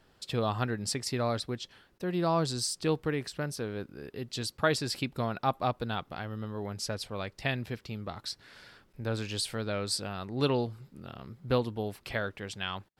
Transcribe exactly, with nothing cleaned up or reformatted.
to one hundred sixty dollars, which thirty dollars is still pretty expensive. It, it just, prices keep going up, up, and up. I remember when sets were like ten, fifteen bucks. Those are just for those uh, little um, buildable characters now.